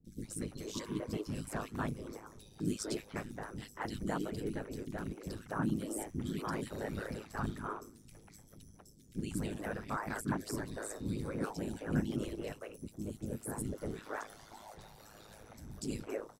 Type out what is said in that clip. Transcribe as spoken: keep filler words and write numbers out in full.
Receive your shipment details by email. Please check them at w w w dot venus my delivery dot com. Please notify our customer service retailer immediately if you access the threat. Two.